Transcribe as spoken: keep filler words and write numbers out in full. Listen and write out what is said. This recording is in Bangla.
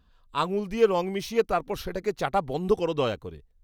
আঙুল দিয়ে রং মিশিয়ে তারপর সেটাকে চাটা বন্ধ করো দয়া করে।